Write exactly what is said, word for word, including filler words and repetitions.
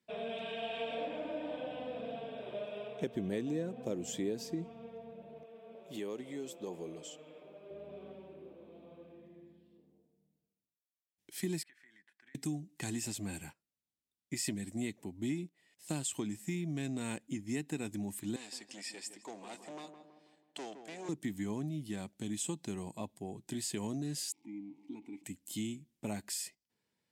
Επιμέλεια, παρουσίαση Γεώργιος Ντόβολος. Φίλες και φίλοι του Τρίτου, καλή σας μέρα. Η σημερινή εκπομπή θα ασχοληθεί με ένα ιδιαίτερα δημοφιλές εκκλησιαστικό μάθημα, το οποίο επιβιώνει για περισσότερο από τρεις αιώνες στην λατρευτική πράξη.